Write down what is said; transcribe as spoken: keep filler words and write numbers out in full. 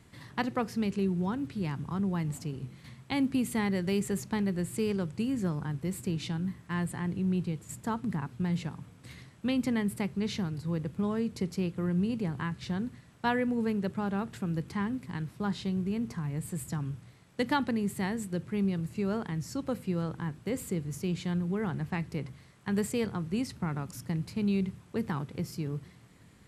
At approximately one p m on Wednesday, N P said they suspended the sale of diesel at this station as an immediate stopgap measure. Maintenance technicians were deployed to take remedial action by removing the product from the tank and flushing the entire system. The company says the premium fuel and super fuel at this service station were unaffected, and the sale of these products continued without issue.